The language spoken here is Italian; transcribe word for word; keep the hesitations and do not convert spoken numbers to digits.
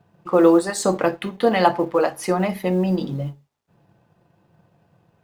pericolose soprattutto nella popolazione femminile.